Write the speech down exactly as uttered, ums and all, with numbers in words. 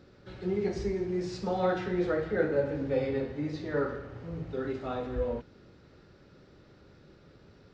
And you can see these smaller trees right here that have invaded. These here are thirty-five year old